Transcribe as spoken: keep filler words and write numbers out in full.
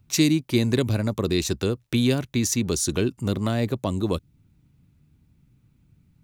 പുതുച്ചേരി കേന്ദ്രഭരണ പ്രദേശത്ത് പിആർടിസി ബസുകൾ നിർണായക പങ്ക് വഹിക്കുന്നു.